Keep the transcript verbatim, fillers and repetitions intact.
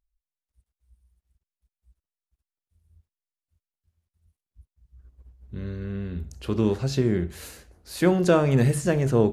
음, 저도 사실 수영장이나 헬스장에서